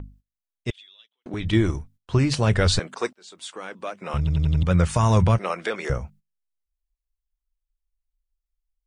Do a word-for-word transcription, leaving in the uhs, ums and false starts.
If you like what we do, please like us and click the subscribe button on and the follow button on Vimeo.